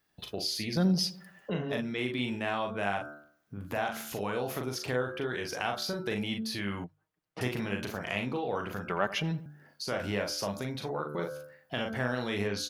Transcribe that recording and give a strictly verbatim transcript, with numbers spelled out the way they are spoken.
multiple seasons. Mm-hmm. And maybe now that that foil for this character is absent, they need to take him in a different angle or a different direction so that he has something to work with. And apparently his